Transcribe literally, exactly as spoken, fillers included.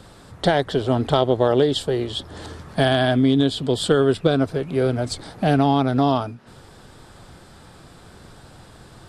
taxes on top of our lease fees, and municipal service benefit units, and on and on.